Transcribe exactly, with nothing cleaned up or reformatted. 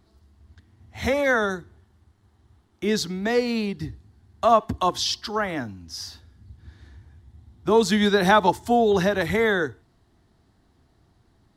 Hair is made up of strands. Those of you that have a full head of hair,